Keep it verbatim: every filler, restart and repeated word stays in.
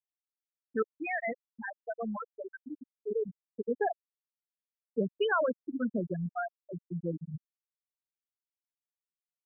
Your parents have several more children to do this. So see how it's identified as the